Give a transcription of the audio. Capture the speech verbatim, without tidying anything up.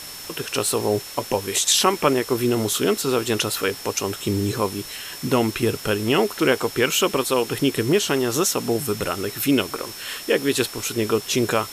Dotychczasową opowieść. Szampan jako wino musujące zawdzięcza swoje początki mnichowi Dom Pierre Perignon, który jako pierwszy opracował technikę mieszania ze sobą wybranych winogron. Jak wiecie z poprzedniego odcinka,